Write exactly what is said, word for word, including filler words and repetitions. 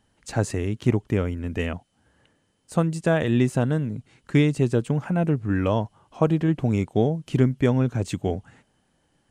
자세히 기록되어 있는데요. 선지자 엘리사는 그의 제자 중 하나를 불러 허리를 동이고 기름병을 가지고